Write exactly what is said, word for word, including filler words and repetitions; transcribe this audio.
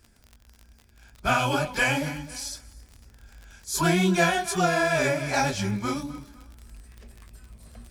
Power dance, swing and sway as you move.